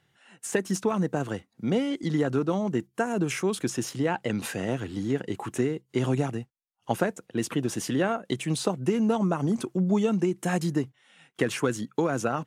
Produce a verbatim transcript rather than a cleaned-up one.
Cette histoire n'est pas vraie, mais il y a dedans des tas de choses que Cecilia aime faire, lire, écouter et regarder. En fait, l'esprit de Cecilia est une sorte d'énorme marmite où bouillonnent des tas d'idées, qu'elle choisit au hasard